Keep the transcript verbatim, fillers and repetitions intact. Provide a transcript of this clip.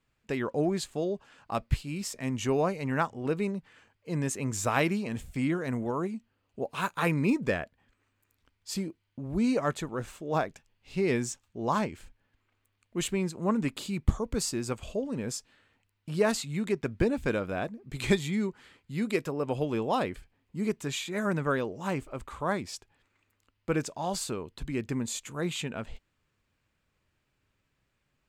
that you're always full of peace and joy and you're not living in this anxiety and fear and worry? Well, I, I need that. See, we are to reflect His life, which means one of the key purposes of holiness, yes, you get the benefit of that because you you get to live a holy life. You get to share in the very life of Christ. But it's also to be a demonstration of